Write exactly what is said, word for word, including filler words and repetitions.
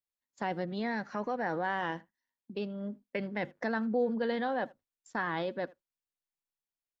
สายแบบเนี้ยเขาก็แบบว่าบินเป็นแบบกำลังบูมกันเลยเนาะแบบสายแบบ